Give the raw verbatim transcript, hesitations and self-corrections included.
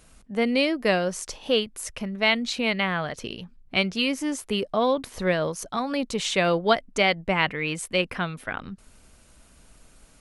The new Ghost hates conventionality and uses the old thrills only to show what dead batteries they come from.